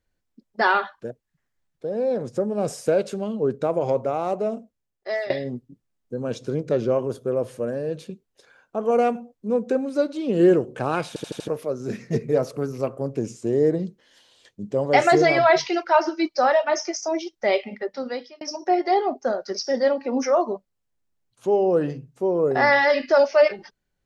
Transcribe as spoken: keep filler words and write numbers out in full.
Dá. Tem, tem, estamos na sétima, oitava rodada, É. são, tem mais trinta jogos pela frente. Agora, não temos é dinheiro, caixa para fazer as coisas acontecerem. Então vai É, mas ser aí na. eu acho que no caso Vitória é mais questão de técnica. Tu vê que eles não perderam tanto. Eles perderam o quê? Um jogo? Foi, foi. É, então foi.